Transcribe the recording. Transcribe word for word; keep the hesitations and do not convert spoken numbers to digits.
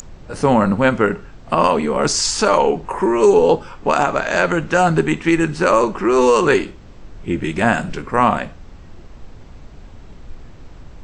Thorne whimpered. "Oh, you are so cruel! What have I ever done to be treated so cruelly?" He began to cry.